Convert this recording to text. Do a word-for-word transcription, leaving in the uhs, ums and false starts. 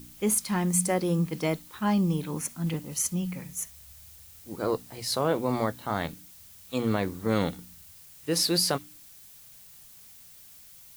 this time studying the dead pine needles under their sneakers. Well, I saw it one more time, in my room. This was some...